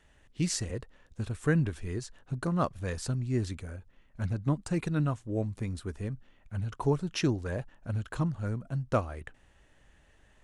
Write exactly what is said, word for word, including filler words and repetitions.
He said that a friend of his had gone up there some years ago, and had not taken enough warm things with him, and had caught a chill there, and had come home and died.